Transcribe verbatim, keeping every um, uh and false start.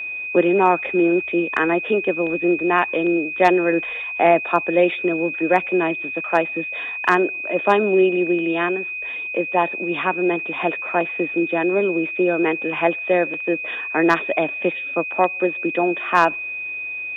within our community, and I think if it was in the na- in general uh, population, it would be recognised as a crisis. And if I'm really, really honest, is that we have a mental health crisis in general. We see our mental health services are not uh, fit for purpose. We don't have